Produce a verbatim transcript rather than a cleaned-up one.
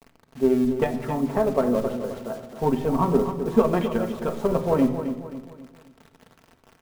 the Gatron calibrator isostat, forty-seven hundred. It's got a mixture, it's got soda fourteen